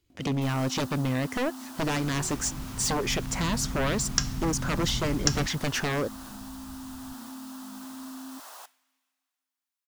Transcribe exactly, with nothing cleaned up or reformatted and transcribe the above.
Epidemiology of America, the Diagnostics Stewardship Task Force. It was published in Infection Control